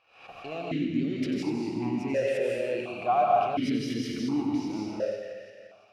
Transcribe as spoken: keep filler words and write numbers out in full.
In the Old Testament, in Isaiah forty-eight, God gives us this glimpse of